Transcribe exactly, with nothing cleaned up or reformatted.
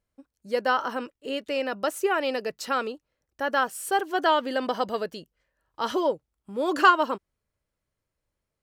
यदा अहम् एतेन बस्यानेन गच्छामि तदा सर्वदा विलम्बः भवति, अहो मोघावहम्!